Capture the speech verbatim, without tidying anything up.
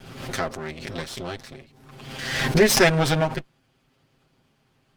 recovery less likely. This then was an opportunity